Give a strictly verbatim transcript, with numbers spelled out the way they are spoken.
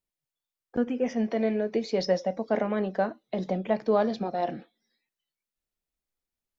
Tot i que se'n tenen notícies des d'època romànica, el temple actual és modern.